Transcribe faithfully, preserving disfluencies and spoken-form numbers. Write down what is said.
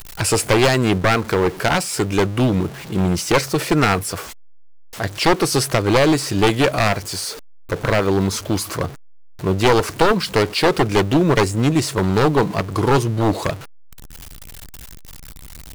о состоянии банковой кассы для Думы и Министерства финансов. Отчеты составлялись леге артис, по правилам искусства. Но дело в том, что отчеты для Думы разнились во многом от Гросбуха.